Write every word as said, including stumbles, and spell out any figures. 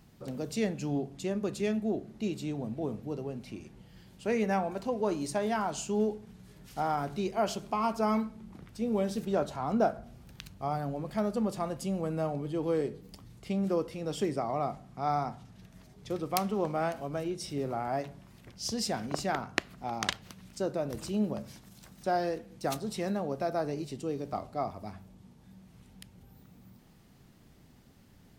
整个建筑坚不坚固、地基稳不稳固的问题。所以呢，我们透过以赛亚书啊第二十八章，经文是比较长的啊，我们看到这么长的经文呢，我们就会听都听得睡着了啊。求主帮助我们，我们一起来思想一下啊这段的经文。在讲之前呢，我带大家一起做一个祷告，好吧？